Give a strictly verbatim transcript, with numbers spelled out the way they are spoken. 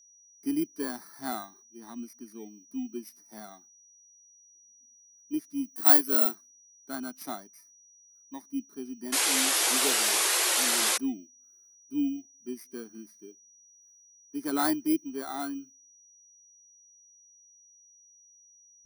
Geliebter Herr, wir haben es gesungen, du bist Herr. Nicht die Kaiser deiner Zeit, noch die Präsidenten dieser Welt, sondern du. Du bist der Höchste. Dich allein beten wir ein.